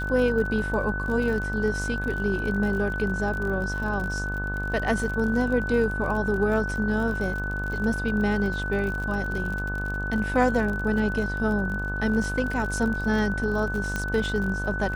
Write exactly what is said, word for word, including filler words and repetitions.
way would be for Okoyo to live secretly in my Lord Genzaburo's house, but as it will never do for all the world to know of it, it must be managed very quietly. And further, when I get home, I must think out some plan to lull the suspicions of that